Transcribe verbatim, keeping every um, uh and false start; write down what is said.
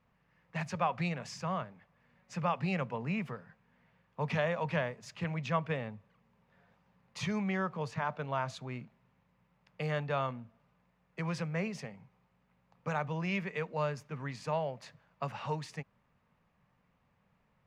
That's about being a son. It's about being a believer. Okay, okay, can we jump in? Two miracles happened last week, and um, it was amazing, but I believe it was the result of hosting.